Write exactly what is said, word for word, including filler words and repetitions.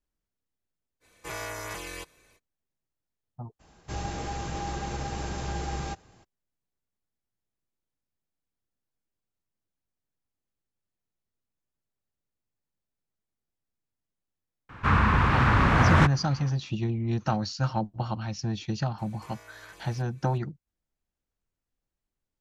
这边的上限是取决于导师好不好，还是学校好不好，还是都有？